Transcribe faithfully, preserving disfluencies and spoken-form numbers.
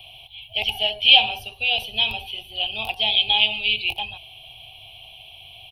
Yagize ati “Amasoko yose ni amasezerano ajyanye n'ayo muri leta nta